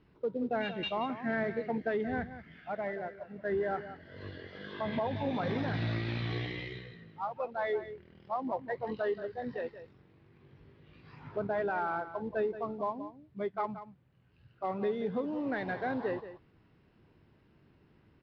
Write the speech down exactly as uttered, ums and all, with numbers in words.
Của chúng ta thì có hai cái công ty ha. Ở đây là công ty phân bón Phú Mỹ nè. Ở bên đây có một cái công ty nữa các anh chị. Bên đây là công ty phân bón Mekong. Còn đi hướng này nè các anh chị,